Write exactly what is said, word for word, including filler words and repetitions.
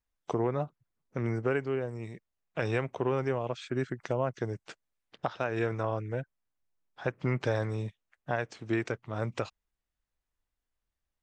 كورونا. بالنسبة لي دول يعني أيام كورونا دي معرفش ليه في الجامعة كانت أحلى أيام نوعا ما. حتى إن أنت يعني قاعد في بيتك مع أنت